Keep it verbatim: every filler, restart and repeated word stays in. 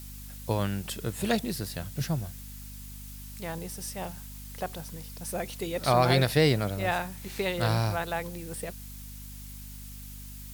Und äh, vielleicht ist es ja. Wir schauen mal. Ja, nächstes Jahr klappt das nicht. Das sage ich dir jetzt schon. Oh, mal. Wegen der Ferien oder was? Ja, die Ferien ah. lagen dieses Jahr